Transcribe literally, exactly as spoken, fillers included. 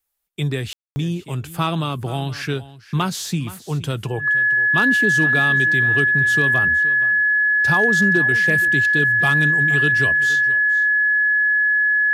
in der Chemie- und Pharmabranche massiv unter Druck, manche sogar mit dem Rücken zur Wand. Tausende Beschäftigte bangen um ihre Jobs.